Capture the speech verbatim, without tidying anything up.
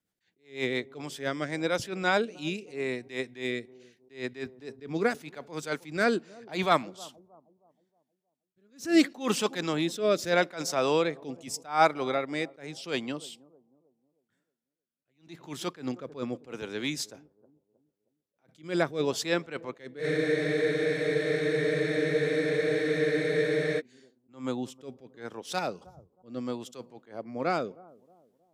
eh, ¿cómo se llama?, generacional y eh, de, de, de, de, de demográfica. Pues, o sea, al final, ahí vamos. Pero ese discurso que nos hizo ser alcanzadores, conquistar, lograr metas y sueños, hay un discurso que nunca podemos perder de vista. Aquí me la juego siempre porque no me gustó porque es rosado o no me gustó porque es morado.